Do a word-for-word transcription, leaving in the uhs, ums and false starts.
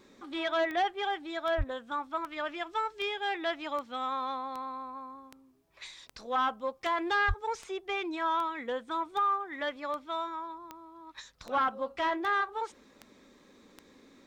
Vire le, vire, vire, le vent, vent, vire, vire, vent, vire, le, vire au vent. Trois beaux canards vont s'y baignant, le vent, vent, le, vire au vent. Trois beaux canards vont